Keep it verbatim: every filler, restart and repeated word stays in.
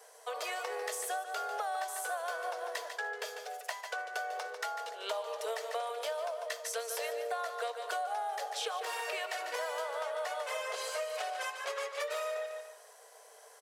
những giấc mơ xa, lòng thầm bao nhau rằng duyên ta gặp gỡ trong kiếp nào.